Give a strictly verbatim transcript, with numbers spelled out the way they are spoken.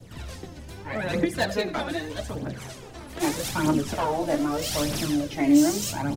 I really accept it. That's what it was. I just found this hole that Molly's forced in the training room. I don't